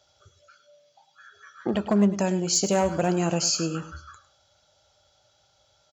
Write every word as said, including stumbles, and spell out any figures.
документальный сериал броня россии